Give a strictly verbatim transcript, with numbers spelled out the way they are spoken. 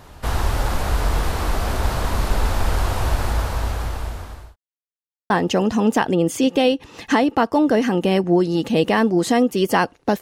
蘭總統澤連斯基喺白宮舉行嘅會議期間互相指責，不